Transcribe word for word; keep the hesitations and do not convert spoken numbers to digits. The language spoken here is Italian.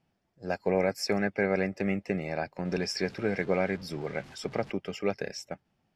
La colorazione è prevalentemente nera con delle striature irregolari azzurre, soprattutto sulla testa.